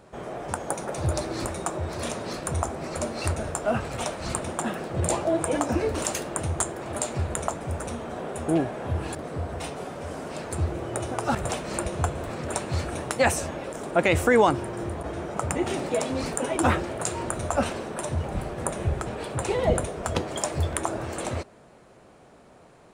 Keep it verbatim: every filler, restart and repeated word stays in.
Ooh. Yes. Okay, free one. This is getting exciting. Uh, uh. Good.